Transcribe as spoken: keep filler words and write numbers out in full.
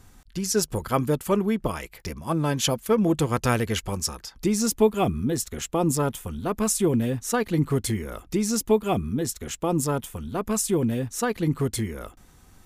Dieses Programm wird von WeBike, dem Online-Shop für Motorradteile, gesponsert. Dieses Programm ist gesponsert von La Passione Cycling Couture. Dieses Programm ist gesponsert von La Passione Cycling Couture.